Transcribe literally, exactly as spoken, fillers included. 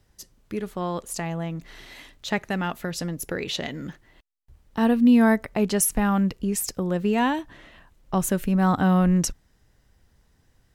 Beautiful styling. Check them out for some inspiration. Out of New York, I just found East Olivia, also female owned.